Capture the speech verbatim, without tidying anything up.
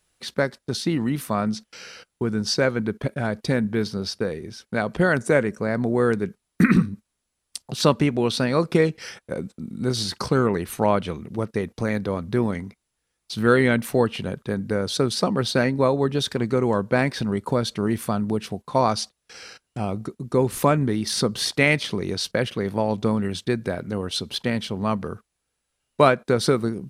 expect to see refunds within seven to uh, ten business days. Now, parenthetically, I'm aware that some people were saying, okay, uh, this is clearly fraudulent, what they'd planned on doing. It's very unfortunate. And uh, so some are saying, well, we're just going to go to our banks and request a refund, which will cost uh, GoFundMe substantially, especially if all donors did that. And there were a substantial number. But uh, so the